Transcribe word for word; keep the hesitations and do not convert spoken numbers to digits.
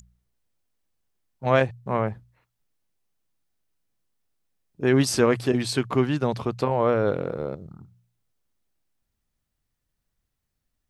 Ouais, ouais, ouais. Et oui, c'est vrai qu'il y a eu ce Covid entre-temps. Ouais, euh,